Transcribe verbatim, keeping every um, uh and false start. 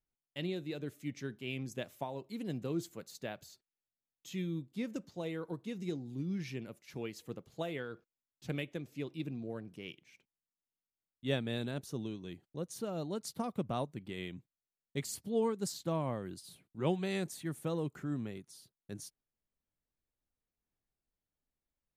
any of the other future games that follow, even in those footsteps, to give the player or give the illusion of choice for the player to make them feel even more engaged. Yeah, man, absolutely. Let's uh, let's talk about the game. Explore the stars, romance your fellow crewmates, and